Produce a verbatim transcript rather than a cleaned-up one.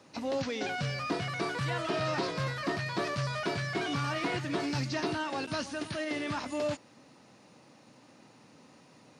حبوبي يلا ما اريد منك جنة والبس انطيني محبوب.